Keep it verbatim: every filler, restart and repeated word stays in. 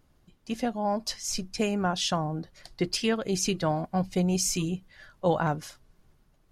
Différentes cités marchandes, de Tyr et Sidon en Phénicie au av.